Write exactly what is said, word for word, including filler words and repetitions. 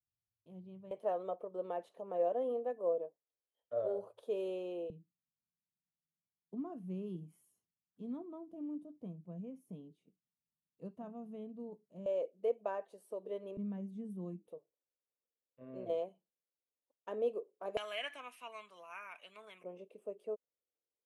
E a gente vai entrar numa problemática maior ainda agora. Ah. Porque uma vez, e não, não tem muito tempo, é recente, eu tava vendo é, debate sobre anime mais dezoito, hum. né? Amigo, a galera tava falando lá, eu não lembro onde que foi que eu...